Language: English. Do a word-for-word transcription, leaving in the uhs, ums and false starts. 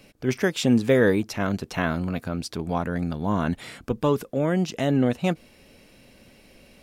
The restrictions vary town to town when it comes to watering the lawn, but both Orange and Northampton